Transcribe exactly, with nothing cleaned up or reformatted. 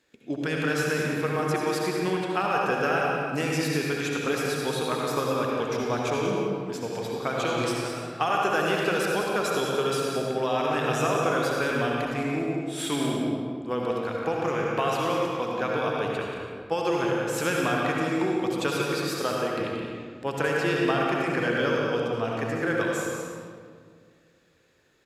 úplne presné informácie poskytnúť, ale teda neexistuje totiž to presný spôsob, ako sledovať počúvačov, myslím poslucháčov, ale teda niektoré z podcastov, ktoré sú populárne a zaoberajú sa témou marketingu, sú dvojbodka. Poprvé Buzzword od Gabo a Peťo. Po druhé Svet marketingu od časopisu Stratégie. Po tretie Marketing Rebel od Marketing Rebels.